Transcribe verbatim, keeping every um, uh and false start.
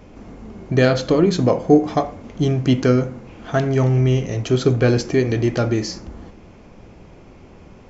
There Are stories about Ho Hak Ean Peter Han Yong May and Joseph Balestier in The Database